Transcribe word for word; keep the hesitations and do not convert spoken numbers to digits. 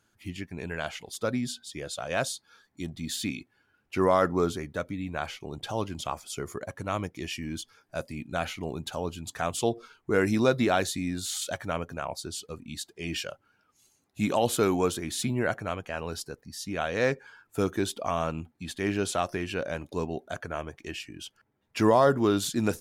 Strategic and International Studies, C S I S, in D C Girard was a Deputy National Intelligence Officer for Economic Issues at the National Intelligence Council, where he led the I C's economic analysis of East Asia. He also was a senior economic analyst at the C I A, focused on East Asia, South Asia, and global economic issues. Girard was in the